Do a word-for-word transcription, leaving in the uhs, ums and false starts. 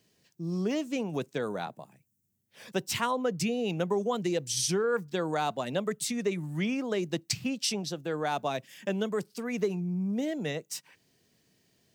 living with their rabbi. The Talmudim, number one, they observed their rabbi. Number two, they relayed the teachings of their rabbi. And number three, they mimicked